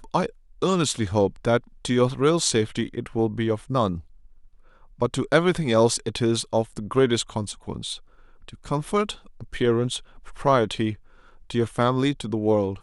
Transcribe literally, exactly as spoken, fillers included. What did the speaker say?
I earnestly hope that to your real safety it will be of none, but to everything else it is of the greatest consequence, to comfort, appearance, propriety, to your family, to the world.